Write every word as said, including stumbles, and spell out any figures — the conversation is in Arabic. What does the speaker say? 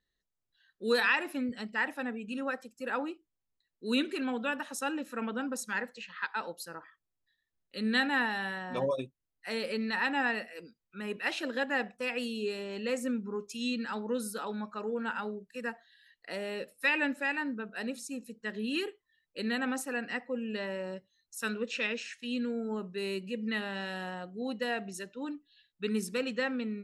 وعارف ان انت عارف انا بيجي لي وقت كتير قوي، ويمكن الموضوع ده حصل لي في رمضان بس ما عرفتش احققه بصراحة. ان اللي انا هو ايه؟ ان انا ما يبقاش الغداء بتاعي لازم بروتين او رز او مكرونة او كده. آه، فعلا فعلا ببقى نفسي في التغيير، ان انا مثلا اكل آه، سندوتش عيش فينو بجبنة جودة بزيتون. بالنسبة لي ده من